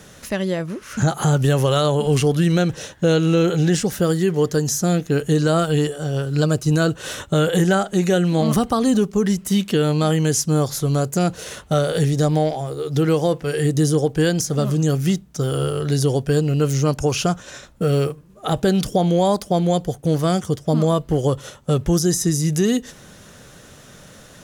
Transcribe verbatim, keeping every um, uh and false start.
Férié à vous. Ah, ah bien voilà, aujourd'hui même euh, le, les jours fériés, Bretagne cinq est là et euh, la matinale euh, est là également. Mmh. On va parler de politique, euh, Marie Messmer, ce matin, euh, évidemment de l'Europe et des Européennes, ça va mmh. venir vite, euh, les Européennes, le neuf juin prochain. Euh, à peine trois mois, trois mois pour convaincre, trois mmh. mois pour euh, poser ses idées.